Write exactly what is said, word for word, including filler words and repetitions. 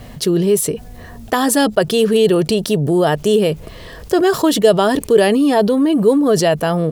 چولہے سے تازہ پکی ہوئی روٹی کی بو آتی ہے تو میں خوشگوار پرانی یادوں میں گم ہو جاتا ہوں۔